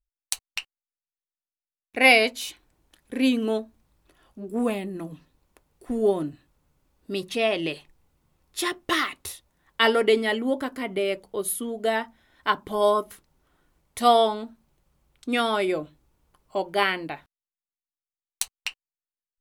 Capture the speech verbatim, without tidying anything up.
rech, ring'o, gweno, kuon, michele, chapat, alode nyaluo kaka dek, osuga, apoth, tong', nyoyo, oganda.